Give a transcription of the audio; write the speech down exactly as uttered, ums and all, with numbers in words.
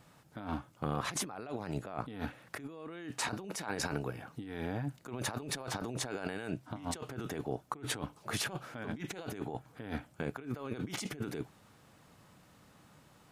아. 어, 하지 말라고 하니까 예. 그거를 자동차 안에서 하는 거예요. 예. 그러면 자동차와 자동차 간에는 아. 밀접해도 되고, 그렇죠, 그렇죠. 예. 밀폐가 되고, 예. 예. 그러다 보니까 밀집해도 되고.